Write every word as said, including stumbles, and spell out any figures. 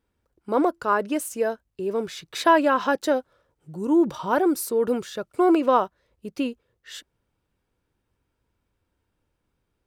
मम कार्यस्य एवं शिक्षायाः च गुरूभारं सोढुं शक्नोमि वा इति शङ्कास्पदम् अस्ति।